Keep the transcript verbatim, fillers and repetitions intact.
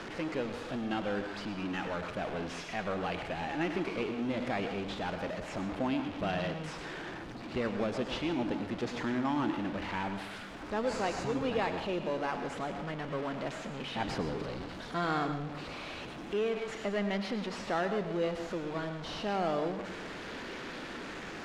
think of another T V network that was ever like that. And I think, Nick, I aged out of it at some point, but there was a channel that you could just turn it on and it would have... That was like, when we got cable, that was like my number one destination. Absolutely. Um, it, as I mentioned, just started with the one show.